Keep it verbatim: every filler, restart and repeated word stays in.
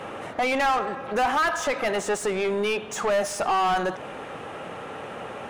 Now, you know, the hot chicken is just a unique twist on the